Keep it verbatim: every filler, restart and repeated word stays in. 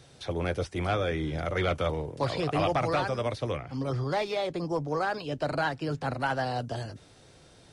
Saloneta estimada i ha arribat al, pues sí, a la part volant, alta de Barcelona. Amb les orelles he vingut volant i aterrar aquí al terrar de, de,